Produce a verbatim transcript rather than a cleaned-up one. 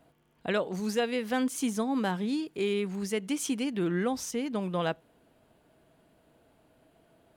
Alors, vous avez vingt-six ans, Marie, et vous êtes décidée de lancer donc dans la